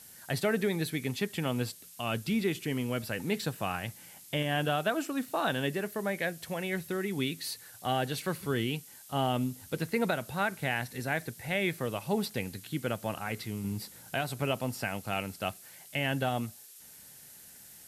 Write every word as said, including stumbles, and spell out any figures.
I started doing This Week in Chiptune on this uh, D J streaming website, Mixify, and uh, that was really fun. And I did it for like twenty or thirty weeks uh, just for free. Um, but the thing about a podcast is I have to pay for the hosting to keep it up on iTunes. I also put it up on SoundCloud and stuff. And um,